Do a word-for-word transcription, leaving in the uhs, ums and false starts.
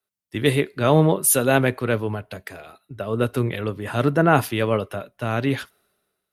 ތިބެހި ޤައުމު ސަލާމަތްކުރެވުމަށްޓަކައި ދައުލަތުން އެޅުވި ހަރުދަނާ ފިޔަވަޅުތައް ތާރީޚު